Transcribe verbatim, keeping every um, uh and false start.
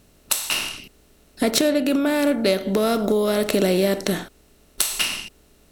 Acholi gimaro dek boo agura ki layata.